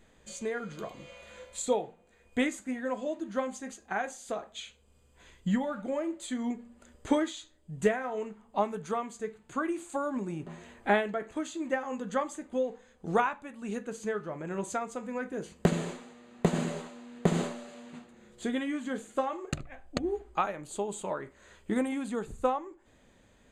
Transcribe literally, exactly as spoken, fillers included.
snare drum. So basically you're going to hold the drumsticks as such. You're going to push down on the drumstick pretty firmly, and by pushing down, the drumstick will rapidly hit the snare drum, and it'll sound something like this. So you're going to use your thumb. Ooh, I am so sorry. You're going to use your thumb